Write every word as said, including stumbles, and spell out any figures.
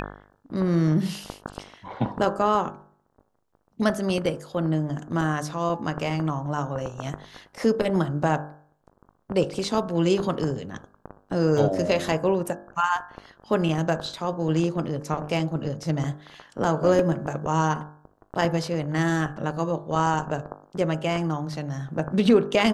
อืมแล้วก็มันจะมีเด็กคนหนึ่งอ่ะมาชอบมาแกล้งน้องเราอะไรอย่างเงี้ยคือเป็นเหมือนแบบเด็กที่ชอบบูลลี่คนอื่นอ่ะเออโอ้คือใครๆก็รู้จักว่าคนเนี้ยแบบชอบบูลลี่คนอื่นชอบแกล้งคนอื่นใช่ไหมเราก็เลยเหมือนแบบว่าไปเผชิญหน้าแล้วก็บอกว่าแบบอย่ามาแกล้งน้องฉันนะแบบหยุดแกล้ง